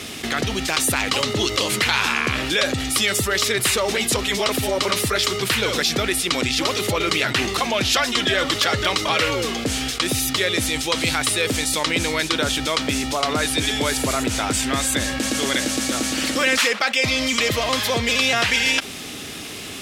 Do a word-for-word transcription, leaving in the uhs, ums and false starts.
Can do it that side, don't put off car. Look, see I'm fresh to the toe. Ain't talking waterfall, but I'm fresh with the flow. Cause she know they see money, she want to follow me and go. Come on, Sean, you there with your dumb bottle. This girl is involving herself in some innuendo that should not be paralyzing the boys' parameters. You know what I'm saying? Go in there. When I say packaging, you they phone for me, I be.